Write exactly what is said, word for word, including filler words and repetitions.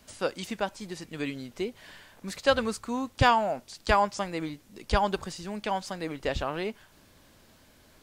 il fait partie de cette nouvelle unité. Mousquetaire de Moscou, quarante, quarante-cinq quarante de précision, quarante-cinq d'habileté à charger.